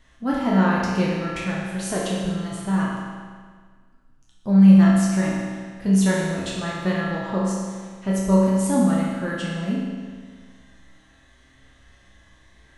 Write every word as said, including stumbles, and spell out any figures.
What had I to give in return for such a boon as that? Only that strength, concerning which my venerable host had spoken somewhat encouragingly.